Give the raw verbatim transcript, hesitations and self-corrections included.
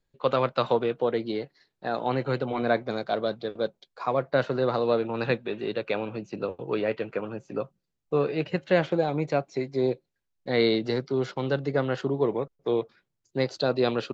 কথাবার্তা হবে পরে গিয়ে। আহ, অনেক হয়তো মনে রাখবে না কার বার্থডে, বাট খাবারটা আসলে ভালোভাবে মনে রাখবে যে এটা কেমন হয়েছিল, ওই আইটেম কেমন হয়েছিল। তো এক্ষেত্রে আসলে আমি চাচ্ছি যে এই যেহেতু সন্ধ্যার দিকে আমরা শুরু করব, তো স্ন্যাক্সটা দিয়ে আমরা